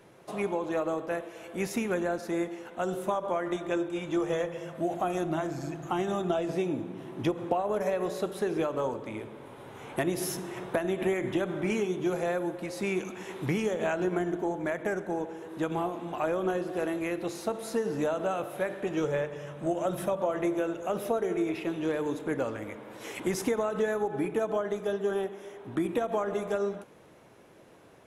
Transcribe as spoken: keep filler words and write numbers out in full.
भी बहुत ज़्यादा होता है। इसी वजह से अल्फ़ा पार्टिकल की जो है वो आयोनाइज आयोनाइजिंग जो पावर है वो सबसे ज़्यादा होती है। यानी पेनिट्रेट जब भी जो है वो किसी भी एलिमेंट को, मैटर को जब हम आयोनाइज करेंगे तो सबसे ज़्यादा इफेक्ट जो है वो अल्फ़ा पार्टिकल, अल्फ़ा रेडिएशन जो है वो उस पर डालेंगे। इसके बाद जो है वो बीटा पार्टिकल जो है, बीटा पार्टिकल